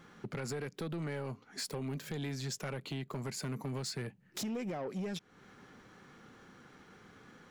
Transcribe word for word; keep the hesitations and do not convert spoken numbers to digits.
O prazer é todo meu. Estou muito feliz de estar aqui conversando com você. Que legal. E a